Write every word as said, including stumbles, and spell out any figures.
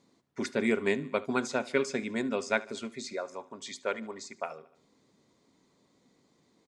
Posteriorment va començar a fer el seguiment dels actes oficials del consistori municipal.